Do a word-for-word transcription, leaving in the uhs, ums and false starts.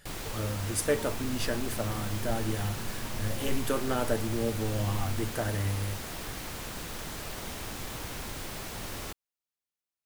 Eh, rispetto a quindici anni fa l'Italia eh, è ritornata di nuovo a dettare